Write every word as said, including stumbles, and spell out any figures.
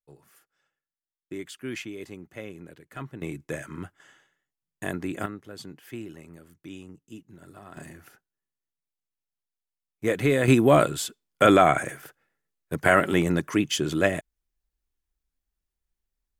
The excruciating pain that accompanied them, and the unpleasant feeling of being eaten alive. Yet here he was, alive, apparently in the creature's lair.